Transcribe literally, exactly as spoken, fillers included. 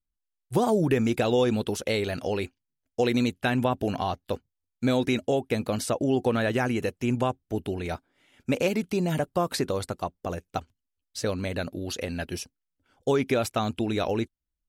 Vaude, mikä loimotus eilen oli. Oli nimittäin vapun aatto. Me oltiin Oken kanssa ulkona ja jäljitettiin vapputulia. Me ehdittiin nähdä kaksitoista kappaletta. Se on meidän uusi ennätys. Oikeastaan tulia oli